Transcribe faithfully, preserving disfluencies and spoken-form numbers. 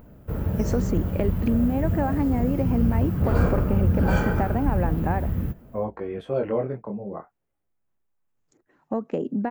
Eso sí, el primero que vas a añadir es el maíz, pues porque es el que más se tarda en ablandar. Ok, eso del orden, ¿cómo va? Ok,